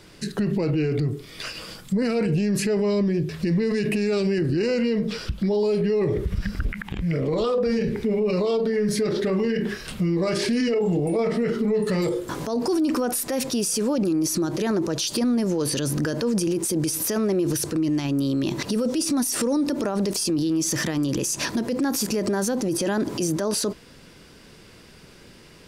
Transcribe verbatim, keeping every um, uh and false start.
К победу. Мы гордимся вами, и мы, ветераны, верим в молодежь. Рады, радуемся, что вы, Россия, в ваших руках. Полковник в отставке и сегодня, несмотря на почтенный возраст, готов делиться бесценными воспоминаниями. Его письма с фронта, правда, в семье не сохранились. Но пятнадцать лет назад ветеран издал собственный